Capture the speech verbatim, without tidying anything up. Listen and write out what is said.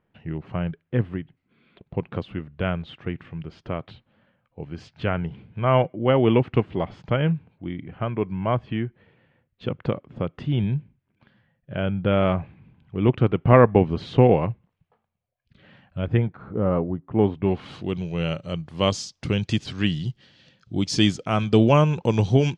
You'll find every podcast we've done straight from the start of this journey. Now, where we left off last time, we handled Matthew chapter thirteen, and uh, we looked at the parable of the sower. I think uh, we closed off when we were at verse twenty-three, which says, "And the one on whom